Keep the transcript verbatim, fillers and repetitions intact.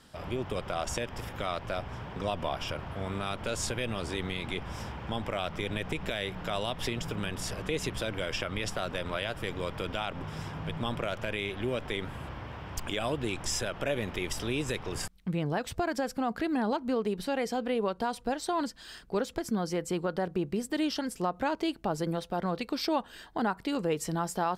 Viltotā certifikāta glabāšana. Un tas viennozīmīgi, manuprāt, ir ne tikai kā labs instruments tiesību sargājušām iestādēm, lai atvieglotu to darbu, bet, manuprāt, arī ļoti jaudīgs preventīvs līdzeklis. Vienlaikus paredzēts, ka no krimināla atbildības varēs atbrīvot tās personas, kuras pēc noziedzīgo darbību izdarīšanas labprātīgi paziņos par notikušo un aktīvi veicinās tā